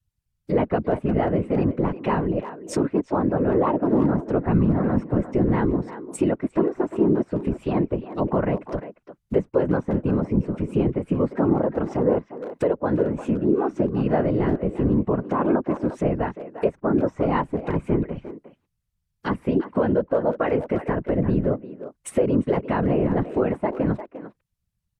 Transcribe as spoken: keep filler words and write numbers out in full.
La capacidad de ser implacable surge cuando a lo largo de nuestro camino nos cuestionamos si lo que estamos haciendo es suficiente o correcto. Después nos sentimos insuficientes y buscamos retroceder, pero cuando decidimos seguir adelante sin importar lo que suceda, es cuando se hace presente. Así, cuando todo parezca estar perdido, ser implacable es la fuerza que nos